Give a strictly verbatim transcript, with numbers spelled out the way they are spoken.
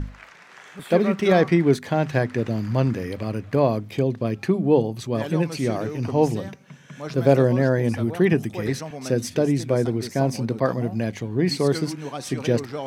W T I P was contacted on Monday about a dog killed by two wolves while in its yard in Hovland. The veterinarian who treated the case said studies by the Wisconsin Department of Natural Resources suggest